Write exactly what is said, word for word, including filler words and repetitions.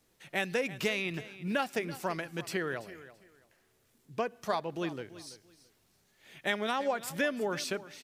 and they gain nothing from it materially, but probably lose. And when I watch them worship,